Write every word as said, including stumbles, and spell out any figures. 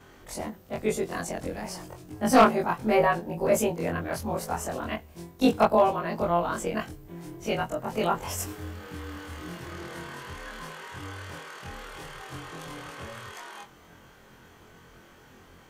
ja kysytään sieltä yleisöltä. Ja se on hyvä meidän niin kuin esiintyjänä myös muistaa sellainen kikka kolmonen, kun ollaan siinä, siinä tota, tilanteessa.